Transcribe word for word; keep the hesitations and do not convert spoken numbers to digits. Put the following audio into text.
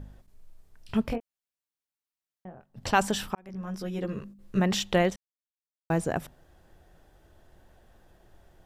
Okay. Ja, klassische Frage, die man so jedem Mensch stellt.